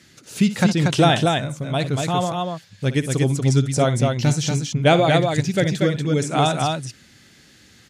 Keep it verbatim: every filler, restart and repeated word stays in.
Feed Cutting Clients ja, von Michael, Michael Farmer. Farmer. Da geht es darum, wie sozusagen die klassischen Werbeagentivagenturen in den U S A sich